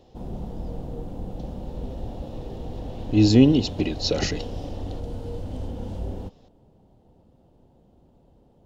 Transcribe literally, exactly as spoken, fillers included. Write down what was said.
Извинись перед Сашей.